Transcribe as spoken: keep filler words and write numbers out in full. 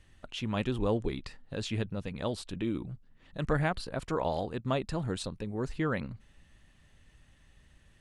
She might as well wait, as she had nothing else to do, and perhaps after all it might tell her something worth hearing.